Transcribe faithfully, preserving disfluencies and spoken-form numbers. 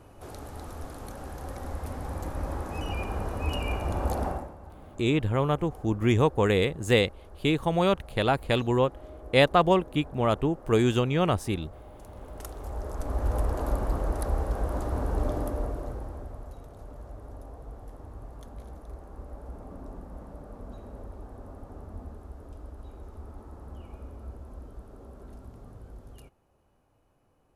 এই ধাৰণাটো সুদৃঢ় কৰে যে সেই সময়ত খেলা খেলবোৰত এটা বল কিক মৰাটো প্ৰয়োজনীয় নাছিল।